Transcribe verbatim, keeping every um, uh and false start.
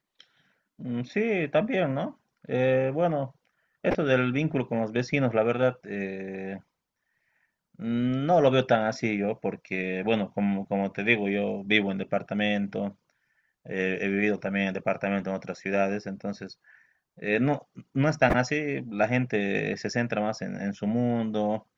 Mm, sí, también, ¿no? Eh, bueno, esto del vínculo con los vecinos, la verdad, eh, no lo veo tan así yo, porque, bueno, como, como te digo, yo vivo en departamento, eh, he vivido también en departamento en otras ciudades, entonces, eh, no, no es tan así, la gente se centra más en, en su mundo,